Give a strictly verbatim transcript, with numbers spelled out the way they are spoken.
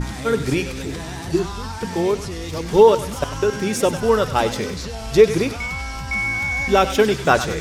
પણ ગ્રીક કોટ સભો સેન્ડલથી સંપૂર્ણ થાય છે, જે ગ્રીક લાક્ષણિકતા છે.